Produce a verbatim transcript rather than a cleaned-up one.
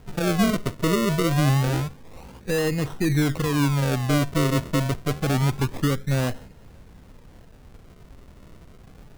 Але знаєте, коли йде війна на сході України, до якої Росія безпосередньо причетна,